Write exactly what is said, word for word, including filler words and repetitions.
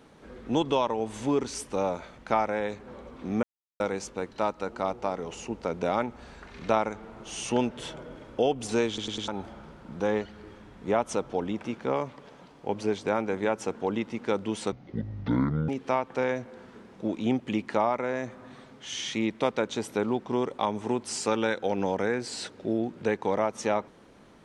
Nu doar o vârstă care merită respectată ca atare, o sută de ani, dar sunt optzeci de ani de viață politică, optzeci de ani de viață politică dusă cu demnitate, cu implicare și toate aceste lucruri am vrut să le onorez cu decorația